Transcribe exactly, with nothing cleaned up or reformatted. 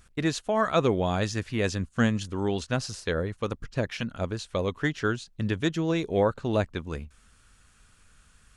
It is far otherwise if he has infringed the rules necessary for the protection of his fellow creatures, individually or collectively.